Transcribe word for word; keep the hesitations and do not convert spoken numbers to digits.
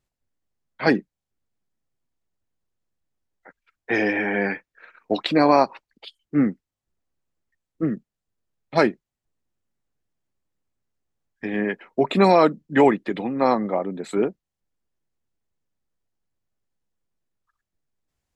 はい。ええ、沖縄、うん、うん、はい。えー、沖縄料理ってどんな案があるんです？